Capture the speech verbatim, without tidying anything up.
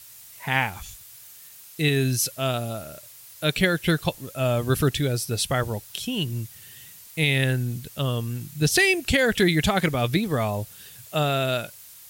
half is uh, a character called, uh, referred to as the Spiral King. And um, the same character you're talking about, Vibral, uh,